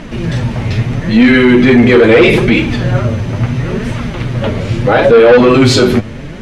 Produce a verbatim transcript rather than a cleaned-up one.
You didn't give an eighth beat, right? The old elusive